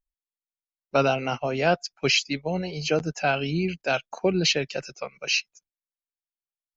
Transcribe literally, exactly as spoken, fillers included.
و در نهایت پشتیبان ایجاد تغییر در کل شرکتتان باشید.